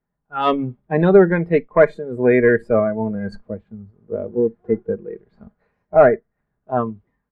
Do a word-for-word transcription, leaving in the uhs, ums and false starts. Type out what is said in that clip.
Um, I know they're going to take questions later, so I won't ask questions. Uh, we'll take that later. So, all right. Um,